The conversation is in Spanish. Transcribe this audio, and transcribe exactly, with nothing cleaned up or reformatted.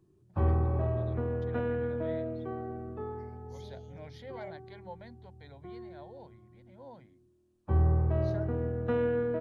Cuando te lo escuché la primera vez. O sí, sea, nos lleva en aquel momento, pero viene a hoy, viene hoy.